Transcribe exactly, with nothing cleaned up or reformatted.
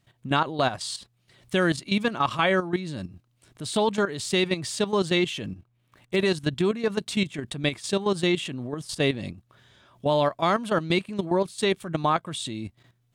not less. There is even a higher reason. The soldier is saving civilization. It is the duty of the teacher to make civilization worth saving. While our arms are making the world safe for democracy,